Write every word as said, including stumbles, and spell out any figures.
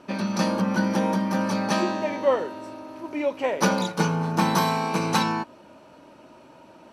Two baby birds. We'll be okay.